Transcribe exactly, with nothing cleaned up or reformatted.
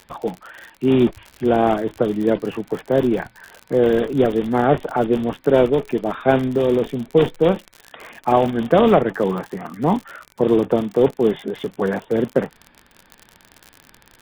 y la estabilidad presupuestaria. Eh, y además ha demostrado que bajando los impuestos ha aumentado la recaudación, ¿no? Por lo tanto, pues se puede hacer, pero